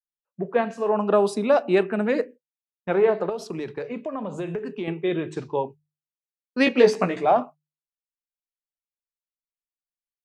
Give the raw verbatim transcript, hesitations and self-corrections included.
Book answer வரணுங்கிற அவசியம் இல்லை, ஏற்கனவே நிறைய தடவை சொல்லியிருக்கேன். இப்போ நம்ம ஜெட்டுக்கு கேன் பேர் வச்சிருக்கோம், ரீப்ளேஸ் பண்ணிக்கலாம்.